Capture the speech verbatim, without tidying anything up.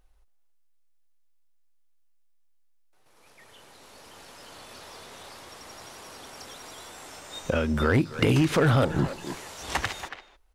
A great day for hunting.